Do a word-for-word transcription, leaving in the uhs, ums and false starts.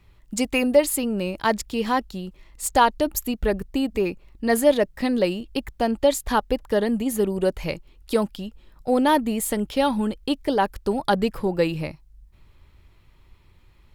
ਜਿਤੇਂਦਰ ਸਿੰਘ ਨੇ ਅੱਜ ਕਿਹਾ ਕਿ ਸਟਾਰਟਅੱਪਸ ਦੀ ਪ੍ਰਗਤੀ ਤੇ ਨਜ਼ਰ ਰੱਖਣ ਲਈ ਇੱਕ ਤੰਤਰ ਸਥਾਪਿਤ ਕਰਨ ਦੀ ਜ਼ਰੂਰਤ ਹੈ ਕਿਉਂਕਿ ਉਨ੍ਹਾਂ ਦੀ ਸੰਖਿਆ ਹੁਣ ਇੱਕ ਲੱਖ ਤੋਂ ਅਧਿਕ ਹੋ ਗਈ ਹੈ।